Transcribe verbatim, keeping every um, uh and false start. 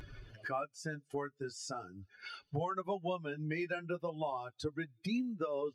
God sent forth his Son, born of a woman, made under the law, to redeem those